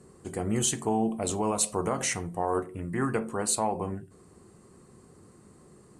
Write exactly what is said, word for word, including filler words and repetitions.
took a musical as well as production part in Birda Press album